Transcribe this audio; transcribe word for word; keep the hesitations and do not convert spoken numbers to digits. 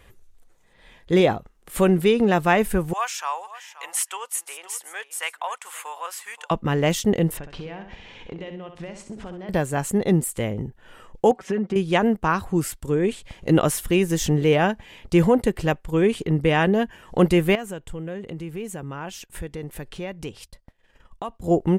Lea, von wegen Lawei für Warschau, in Staatsdienst möt sech Autofahrers hüt ob ma Läschen in Verkehr in der Nordwesten von Niedersassen instellen. Ook sind die Jan Bachhusbrüch in ostfriesischen Leer, die Hunteklappbrüch in Berne und die Wesertunnel in die Wesermarsch für den Verkehr dicht. Opropen